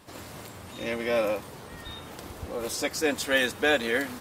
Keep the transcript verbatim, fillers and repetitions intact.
And we got a, a six inch raised bed here.